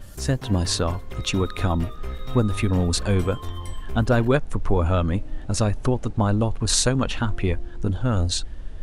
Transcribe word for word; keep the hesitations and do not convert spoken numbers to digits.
said to myself that she would come when the funeral was over, and I wept for poor Hermie, as I thought that my lot was so much happier than hers.